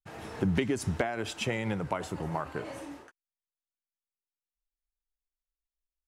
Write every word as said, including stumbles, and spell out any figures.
the biggest, baddest chain in the bicycle market.